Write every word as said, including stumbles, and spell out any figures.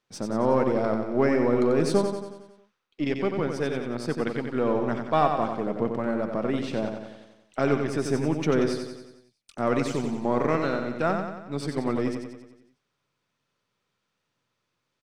zanahoria, un huevo, algo de eso. Y después pueden ser, no sé, por ejemplo, unas papas que la puedes poner a la parrilla. Algo que se hace mucho es abrís un morrón a la mitad, no sé cómo le dicen.